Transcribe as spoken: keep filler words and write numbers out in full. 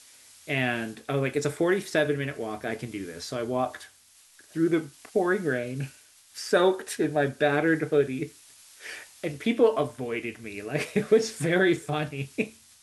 And I was like, it's a forty-seven minute walk. I can do this. So I walked through the pouring rain, soaked in my battered hoodie, and people avoided me. Like, it was very funny.